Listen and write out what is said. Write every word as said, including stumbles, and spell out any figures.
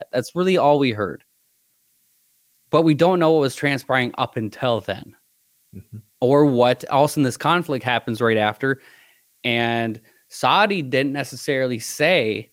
That's really all we heard. But we don't know what was transpiring up until then. Mm-hmm. Or what else in this conflict happens right after. And Saudi didn't necessarily say